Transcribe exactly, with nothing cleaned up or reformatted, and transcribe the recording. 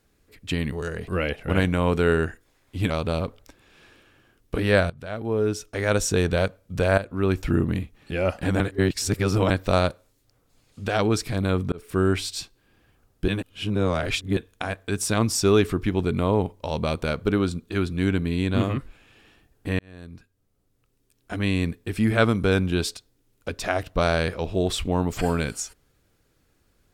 January. Right. When right. I know they're, you know, up. But yeah, that was, I got to say that that really threw me. Yeah. And then because I thought that was kind of the first binge that I should get. I, it sounds silly for people that know all about that, but it was, it was new to me, you know? Mm-hmm. And I mean, if you haven't been just attacked by a whole swarm of hornets,